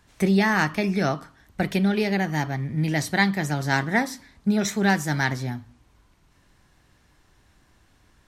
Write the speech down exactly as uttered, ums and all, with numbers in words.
Trià aquell lloc perquè no li agradaven ni les branques dels arbres ni els forats de marge.